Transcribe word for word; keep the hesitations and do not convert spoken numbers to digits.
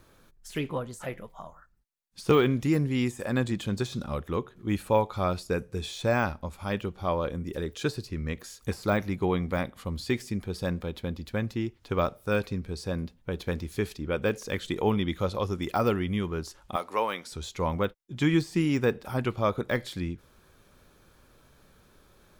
three gorgeous hydropower. So in D N V's Energy Transition Outlook, we forecast that the share of hydropower in the electricity mix is slightly going back from sixteen percent by twenty twenty to about thirteen percent by twenty fifty. But that's actually only because also the other renewables are growing so strong. But do you see that hydropower could actually